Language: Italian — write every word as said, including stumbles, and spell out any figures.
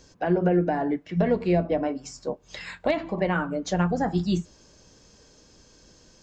bello bello bello, il più bello che io abbia mai visto. Poi a Copenaghen c'è una cosa fighissima